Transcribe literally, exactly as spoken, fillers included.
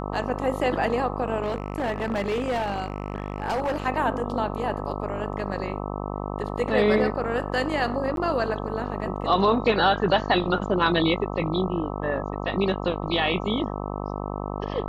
عارفة تحسي هيبقى ليها قرارات جمالية. أول حاجة هتطلع بيها هتبقى قرارات جمالية. تفتكري هيبقى ليها ايوه قرارات تانية مهمة ولا كلها حاجات اه كده؟ ممكن اه تدخل مثلا عمليات التجميل في التأمين الطبي عادي.